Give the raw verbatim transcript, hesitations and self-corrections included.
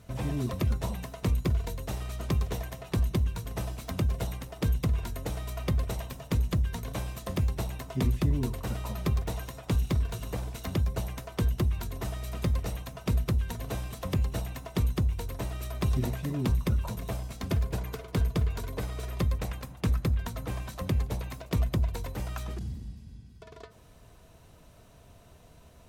Google dot com. Telefiru dot com. Telefiru dot com.